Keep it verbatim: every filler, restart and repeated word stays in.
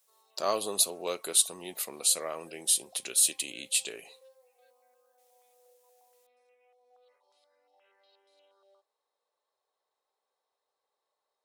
Thousands of workers commute from the surroundings into the city each day.